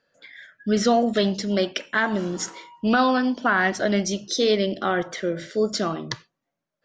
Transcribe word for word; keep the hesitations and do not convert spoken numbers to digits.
Resolving to make amends, Merlin plans on educating Arthur full-time.